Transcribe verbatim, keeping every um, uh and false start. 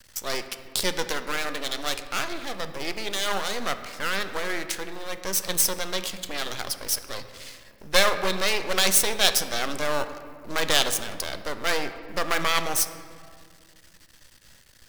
like kid that they're grounding, and I'm like, I have a baby now, I am a parent, why are you treating me like this? And so then they kicked me out of the house, basically. They're, when they when I say that to them, they're, my dad is now dead, but my but my mom will